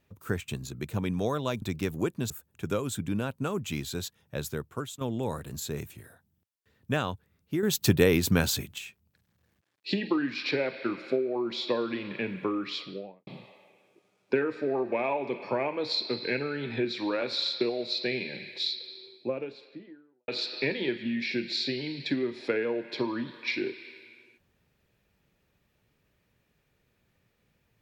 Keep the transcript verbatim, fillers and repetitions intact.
Christians are becoming more likely to give witness to those who do not know Jesus as their personal Lord and Savior. Now, here's today's message. Hebrews chapter four, starting in verse one. Therefore, while the promise of entering his rest still stands, let us fear lest any of you should seem to have failed to reach it.